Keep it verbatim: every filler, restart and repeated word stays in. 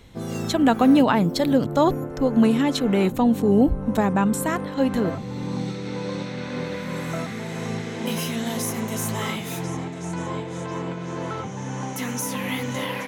Trong đó có nhiều ảnh chất lượng tốt thuộc mười hai chủ đề phong phú và bám sát hơi thở.